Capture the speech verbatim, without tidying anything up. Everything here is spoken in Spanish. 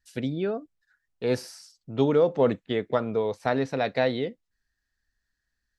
frío es duro porque cuando sales a la calle